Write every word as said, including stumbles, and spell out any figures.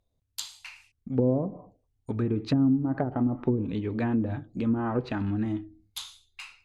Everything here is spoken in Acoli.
Boo obedo cam ma kaka mapol i Uganda gimaro camone.